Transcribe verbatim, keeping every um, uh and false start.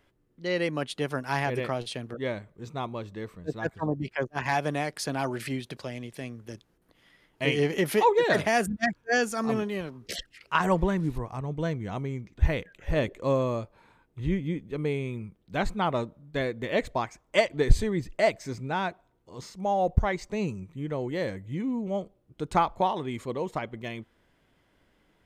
It ain't much different. I have it the cross-gen version. Yeah, it's not much different. It's that's not only because I have an X and I refuse to play anything that. Hey. If, if, it, oh, yeah. if it has an X S, I'm gonna. You know. I don't blame you, bro. I don't blame you. I mean, heck, heck. Uh, you, you. I mean, that's not a that the Xbox X, the Series X is not a small price thing. You know, yeah, you want the top quality for those type of games.